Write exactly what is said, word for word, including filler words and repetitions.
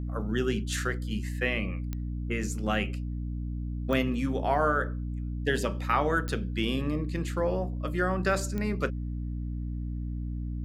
a really tricky thing is like when you are, there's a power to being in control of your own destiny, but